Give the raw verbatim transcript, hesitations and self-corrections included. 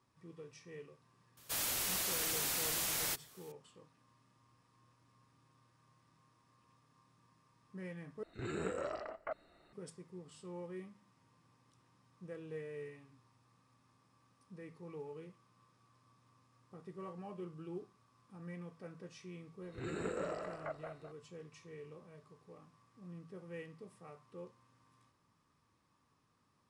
giù dal cielo. Questo è un po' il discorso. Bene, poi questi cursori delle, dei colori, in particolar modo il blu a meno ottantacinque, vedete che cambia dove c'è il cielo, ecco qua, un intervento fatto